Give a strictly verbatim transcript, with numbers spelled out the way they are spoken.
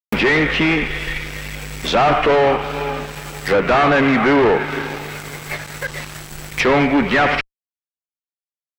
Dzięki za to, że dane mi było w ciągu dnia